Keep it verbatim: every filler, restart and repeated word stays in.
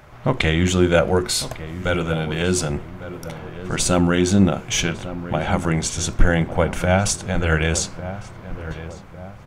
Okay, usually that works better than it is, and for some reason, uh, should, my hovering's disappearing quite fast, and there it is.